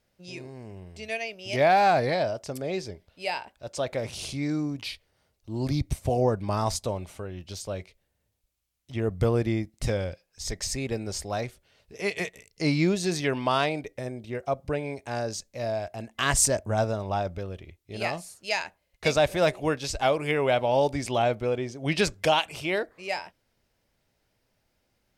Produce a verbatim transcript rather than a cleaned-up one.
you. Mm. Do you know what I mean? Yeah, yeah, that's amazing. Yeah. That's like a huge leap forward milestone for you, just like your ability to succeed in this life. It, it, it uses your mind and your upbringing as uh, an asset rather than a liability, you know? Yes, yeah. Because I feel like we're just out here. We have all these liabilities. We just got here. Yeah.